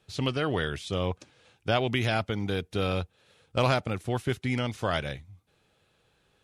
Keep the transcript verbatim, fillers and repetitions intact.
some of their wares. So that will be happened at uh, that'll happen at four fifteen on Friday.